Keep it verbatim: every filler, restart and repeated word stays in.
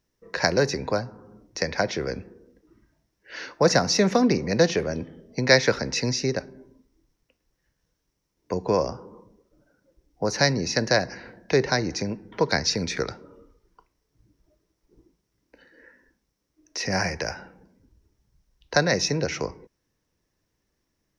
凯勒警官检查指纹。我想信封里面的指纹应该是很清晰的。不过，我猜你现在对他已经不感兴趣了。亲爱的，他耐心地说，